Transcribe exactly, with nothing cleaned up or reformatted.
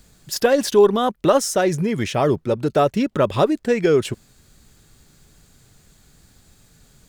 Style સ્ટોરમાં plus સાઈઝની વિશાળ ઉપલબ્ધતાથી પ્રભાવિત થઈ ગયો છું.